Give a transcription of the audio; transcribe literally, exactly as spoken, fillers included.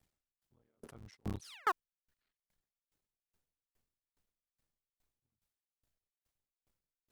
Vermiş olması.